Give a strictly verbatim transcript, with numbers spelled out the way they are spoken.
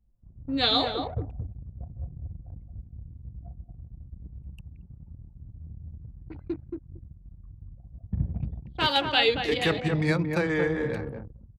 No. No. Fala, pai, o que é? Que a pimenta é...